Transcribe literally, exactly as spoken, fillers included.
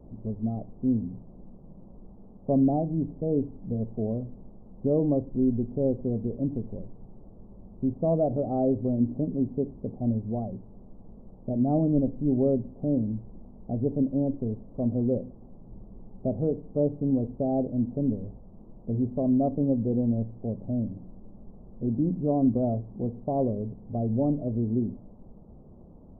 was not seen. From Maggie's face, therefore, Joe must read the character of their intercourse. He saw that her eyes were intently fixed upon his wife, that now and then a few words came, as if an answer from her lips, that her expression was sad and tender, but he saw nothing of bitterness or pain. A deep-drawn breath was followed by one of relief.